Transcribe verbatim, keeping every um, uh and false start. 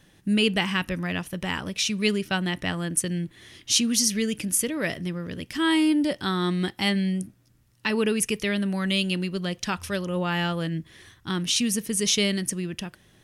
made that happen right off the bat. Like, she really found that balance, and she was just really considerate, and they were really kind. Um, and I would always get there in the morning, and we would like talk for a little while. And um, she was a physician, and so we would talk